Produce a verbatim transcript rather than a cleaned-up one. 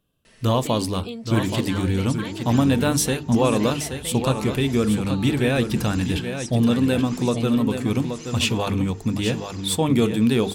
Daha fazla ölü kedi görüyorum ama nedense bu aralar sokak köpeği görmüyorum. Bir veya iki tanedir. Onların da hemen kulaklarına bakıyorum aşı var mı yok mu diye. Son gördüğümde yok.